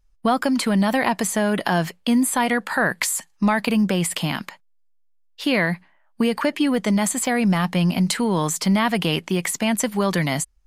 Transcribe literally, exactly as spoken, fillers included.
Welcome to another episode of Insider Perks Marketing Basecamp. Here, we equip you with the necessary mapping and tools to navigate the expansive wilderness